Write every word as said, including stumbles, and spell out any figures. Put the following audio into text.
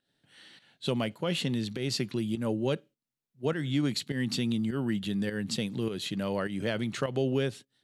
So my question is basically, you know, what what are you experiencing in your region there in Saint Louis? You know, are you having trouble with